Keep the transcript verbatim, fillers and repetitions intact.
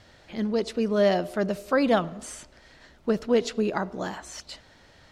in which we live, for the freedoms with which we are blessed.